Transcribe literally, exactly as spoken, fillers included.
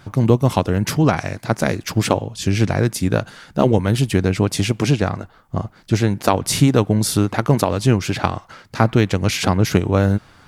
更多更好的人出来，他再出手其实是来得及的。但我们是觉得说其实不是这样的啊，就是早期的公司它更早的进入市场，它对整个市场的水温